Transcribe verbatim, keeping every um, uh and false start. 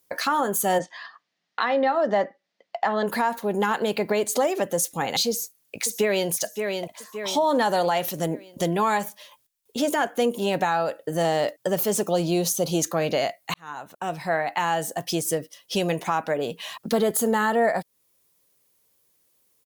Collins says, I know that Ellen Craft would not make a great slave at this point. She's experienced, experienced, experienced a whole nother life of the, the North. He's not thinking about the the physical use that he's going to have of her as a piece of human property, but it's a matter of